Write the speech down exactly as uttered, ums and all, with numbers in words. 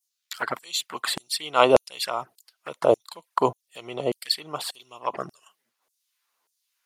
Aga Facebook sind siin aidata ei saa. Võta end kokku ja mine ikka silmast silma vabandama.